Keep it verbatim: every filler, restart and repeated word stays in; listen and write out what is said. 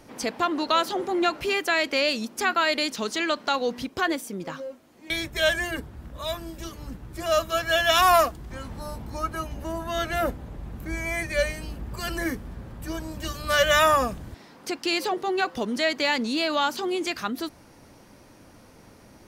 재판부가 성폭력 피해자에 대해 이 차 가해를 저질렀다고 비판했습니다. 피해자를 엄중 처벌하라. 그리고 고등부모는 피해자 인권을 존중하라. 특히 성폭력 범죄에 대한 이해와 성인지 감수